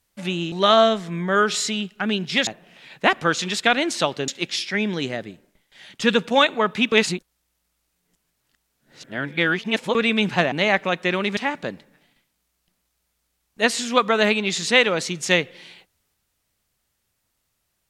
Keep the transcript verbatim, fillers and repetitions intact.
heavy love, mercy. I mean, just that person just got insulted. Extremely heavy. To the point where people say, what do you mean by that? And they act like they don't even happened. This is what Brother Hagin used to say to us. He'd say,